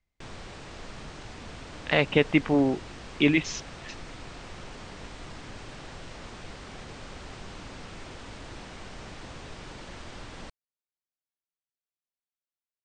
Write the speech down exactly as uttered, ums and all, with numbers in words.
É que é tipo, eles.